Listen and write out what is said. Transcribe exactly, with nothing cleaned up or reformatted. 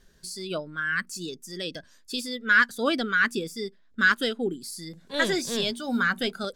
师有麻姐之类的，其实麻所谓的麻姐是麻醉护理师，他是协助麻醉科